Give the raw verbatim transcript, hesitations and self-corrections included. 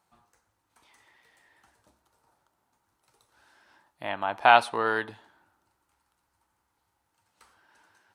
And my password